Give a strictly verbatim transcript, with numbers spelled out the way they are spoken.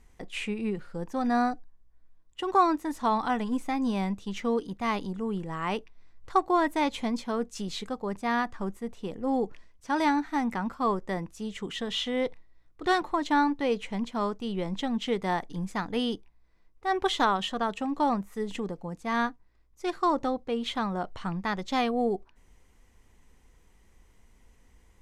区域合作呢？中共自从二零一三年提出“一带一路”以来，透过在全球几十个国家投资铁路、桥梁和港口等基础设施，不断扩张对全球地缘政治的影响力。但不少受到中共资助的国家，最后都背上了庞大的债务。